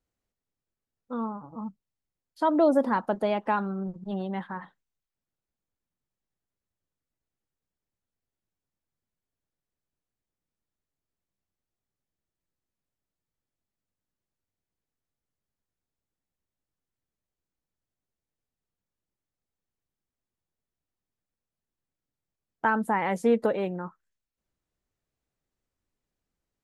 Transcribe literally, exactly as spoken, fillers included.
อ๋ออ๋อชอบดูสถาปัตยกรรมอย่างนี้ไหมคะตามสายอาชีพตัวเองเนาะ